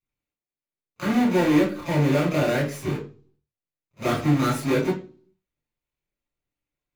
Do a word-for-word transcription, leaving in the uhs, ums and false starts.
اما واقعیت کاملا برعکسه. وقتی مسئولیت